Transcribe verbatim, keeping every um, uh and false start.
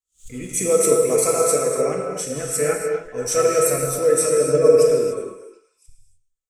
Iritzi batzuk plazaratzerakoan sinatzea ausardia zantzua izaten dela uste dut.